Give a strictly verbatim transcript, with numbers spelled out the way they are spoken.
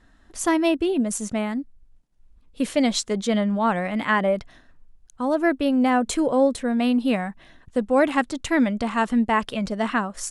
"Yes, I may be, Missus Mann." He finished the gin and water and added, "Oliver being now too old to remain here, the board have determined to have him back into the house.